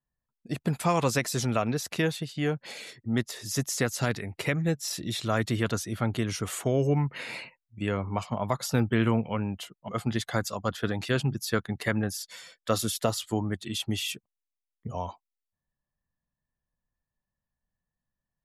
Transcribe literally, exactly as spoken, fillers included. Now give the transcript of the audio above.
Ich bin Pfarrer der Sächsischen Landeskirche hier mit Sitz derzeit in Chemnitz. Ich leite hier das Evangelische Forum. Wir machen Erwachsenenbildung und Öffentlichkeitsarbeit für den Kirchenbezirk in Chemnitz. Das ist das, womit ich mich, ja,